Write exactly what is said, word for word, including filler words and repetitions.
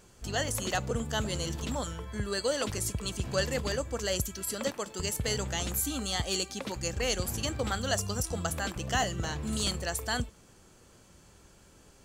decidirá por un cambio en el timón. Luego de lo que significó el revuelo por la destitución del portugués Pedro Caixinha, el equipo guerrero siguen tomando las cosas con bastante calma. Mientras tanto,